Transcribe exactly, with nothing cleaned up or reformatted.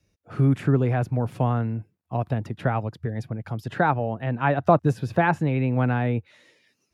who truly has more fun, authentic travel experience when it comes to travel. And I, I thought this was fascinating when I